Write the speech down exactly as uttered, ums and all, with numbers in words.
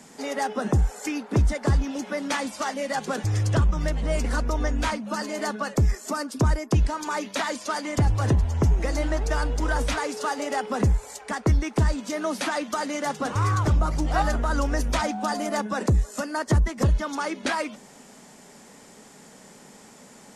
Wrapper seat पीछे गाली मुंह पे नाइस वाले रैपर, दांतों में ब्लेड हाथों में नाइफ वाले रैपर, पंच मारे तीखा माइक टाइस वाले रैपर, गले में दान पूरा स्लाइस वाले रैपर, कातिल लिखाई जेनोसाइड वाले रैपर, तंबाकू कलर बालों में स्पाइक वाले रैपर, बनना चाहते घर जमाई ब्राइड।